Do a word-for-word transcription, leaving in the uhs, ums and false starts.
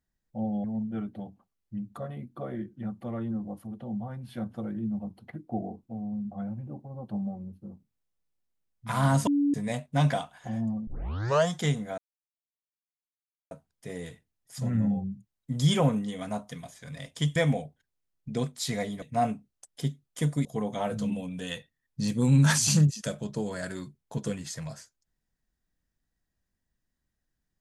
あー読んでると、みっかにいっかいやったらいいのか、それとも毎日やったらいいのかって結構、うん、悩みどころだと思うんですよ。うああ、そん、うですね。なんか、あー意見があって、うその、ん、議論にはなってますよね。結局でも、どっちがいいのなん、結局、ところがあると思うん、うんで、自分がうん信じたことをやることにしてます。